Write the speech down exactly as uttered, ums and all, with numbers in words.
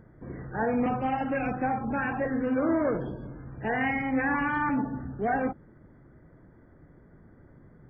المطابع تطبع بالفلوس. أي نعم.